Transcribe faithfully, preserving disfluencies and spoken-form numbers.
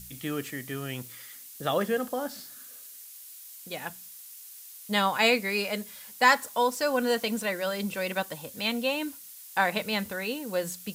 you do what you're doing has always been a plus. Yeah. No, I agree. And that's also one of the things that I really enjoyed about the Hitman game, or Hitman three, was because